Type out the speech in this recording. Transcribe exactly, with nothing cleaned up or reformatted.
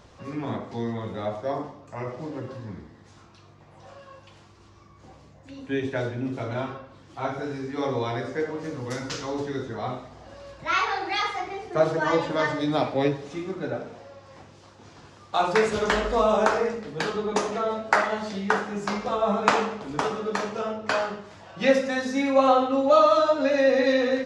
Ma come asta, alcune chestii. Tu ești adjuncta mea. Astăzi e ziua lui Alex, stai puțin, că vrem să caut eu ceva. Raimond, vreau să crezi că să caut ceva și vin înapoi. Sigur că da. Azi e sărbătoare, și este ziua, este ziua lui Alex.